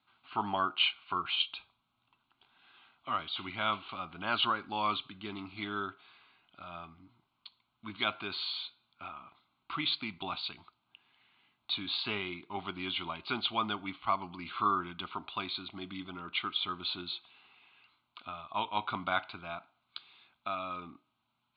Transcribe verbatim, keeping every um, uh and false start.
for March first. All right, so we have uh, the Nazirite laws beginning here. Um, we've got this uh, priestly blessing to say over the Israelites. And it's one that we've probably heard at different places, maybe even in our church services. Uh, I'll, I'll come back to that. Uh,